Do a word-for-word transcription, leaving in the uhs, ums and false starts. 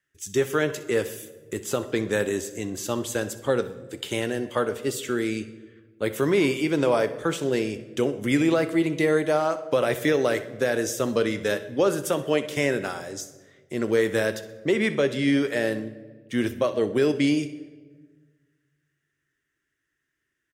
It's different if it's something that is in some sense part of the canon, part of history. Like for me, even though I personally don't really like reading Derrida, but I feel like that is somebody that was at some point canonized in a way that maybe Badiou and Judith Butler will be.